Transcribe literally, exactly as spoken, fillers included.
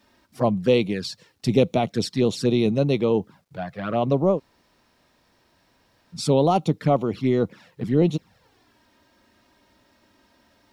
from Vegas to get back to Steel City, and then they go back out on the road. So a lot to cover here. If you're interested